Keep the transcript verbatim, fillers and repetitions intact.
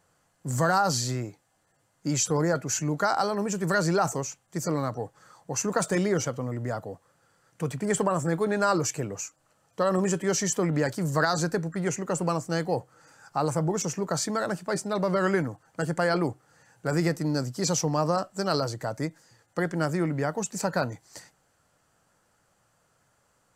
βράζει η ιστορία του Σλούκα, αλλά νομίζω ότι βράζει λάθος. Τι θέλω να πω. Ο Σλούκας τελείωσε από τον Ολυμπιακό. Το ότι πήγε στον Παναθηναϊκό είναι ένα άλλο σκέλος. Τώρα νομίζω ότι όσοι είστε Ολυμπιακοί βράζετε που πήγε ο Σλούκας στον Παναθηναϊκό. Αλλά θα μπορούσε ο Σλούκας σήμερα να έχει πάει στην Άλμπα Βερολίνου, να έχει πάει αλλού. Δηλαδή για την δική σας ομάδα δεν αλλάζει κάτι. Πρέπει να δει ο Ολυμπιακός τι θα κάνει.